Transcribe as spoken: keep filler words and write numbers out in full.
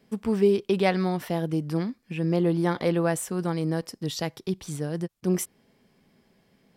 Vous pouvez également faire des dons. Je mets le lien Hello Asso dans les notes de chaque épisode. Donc,